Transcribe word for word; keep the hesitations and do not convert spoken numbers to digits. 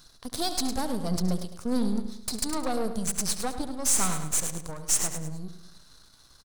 I can't do better than to make it clean, to do away with these disreputable signs, said the boy stubbornly.